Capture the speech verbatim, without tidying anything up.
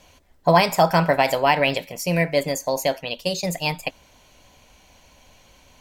Hawaiian Telcom provides a wide range of consumer, business, wholesale communications, and tech.